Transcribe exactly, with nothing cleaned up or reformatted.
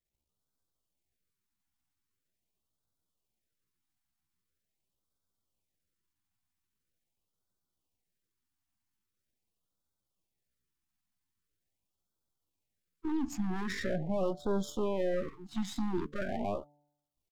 疫情的时候，就是就是你的